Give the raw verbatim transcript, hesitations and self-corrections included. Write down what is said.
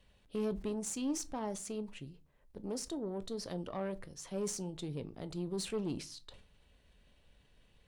He had been seized by a sentry, but Mister Waters and Oricus hastened to him, and he was released.